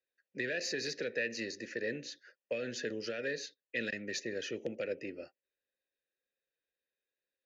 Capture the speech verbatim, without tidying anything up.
Diverses estratègies diferents poden ser usades en la investigació comparativa.